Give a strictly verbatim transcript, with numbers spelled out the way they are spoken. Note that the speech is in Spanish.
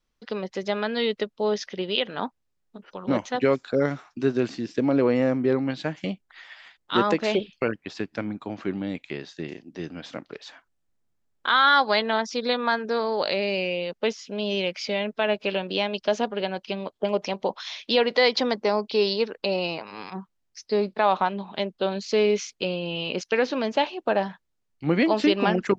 que me estés llamando, yo te puedo escribir, ¿no? Por No, WhatsApp. yo acá desde el sistema le voy a enviar un mensaje de Ah, ok. texto para que usted también confirme de que es de, de nuestra empresa. Ah, bueno, así le mando eh, pues mi dirección para que lo envíe a mi casa porque no tengo, tengo tiempo. Y ahorita de hecho me tengo que ir, eh, estoy trabajando, entonces eh, espero su mensaje para Muy bien, sí, con confirmar. mucho